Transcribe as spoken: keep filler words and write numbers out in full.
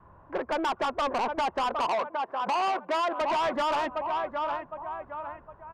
करना चाहता हूँ भ्रष्टाचार का बहुत गाल बजाए जा रहे हैं बजाए जा रहे हैं बजाए जा रहे हैं